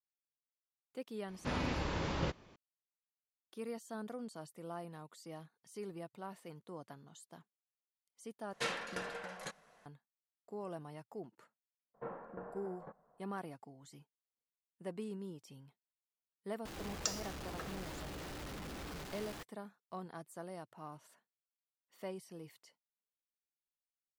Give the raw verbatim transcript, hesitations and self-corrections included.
Tekijän sanoma. Kirjassa on runsaasti lainauksia Sylvia Plathin tuotannosta. Sitaatti: Kuolema ja kump, Kuu ja marjakuusi, The Bee Meeting, Levottomuutta herättävät muusat, Elektra on Azalea Path, Facelift,